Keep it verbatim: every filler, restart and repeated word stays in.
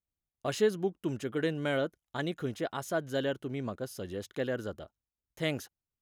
अशेच बूक तुमचेकडेन मेळत आनी खंयचे आसात जाल्यार तुमी म्हाका सजॅस्ट केल्यार जाता. थँक्स